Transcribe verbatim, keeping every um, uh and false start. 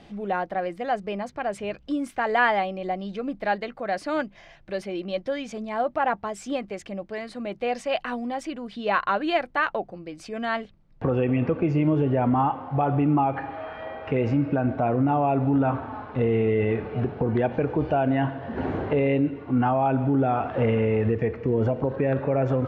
a través de las venas para ser instalada en el anillo mitral del corazón, procedimiento diseñado para pacientes que no pueden someterse a una cirugía abierta o convencional. El procedimiento que hicimos se llama Valvin-Mac, que es implantar una válvula eh, por vía percutánea en una válvula eh, defectuosa propia del corazón.